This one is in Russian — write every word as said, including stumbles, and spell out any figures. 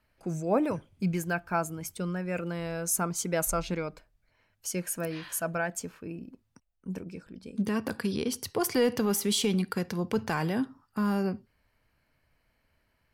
волю и безнаказанность, он, наверное, сам себя сожрет, всех своих собратьев и других людей. Да, так и есть. После этого священника этого пытали.